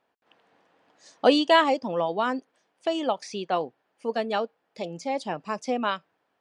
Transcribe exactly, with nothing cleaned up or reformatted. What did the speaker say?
我依家喺銅鑼灣飛樂士道，附近有停車場泊車嗎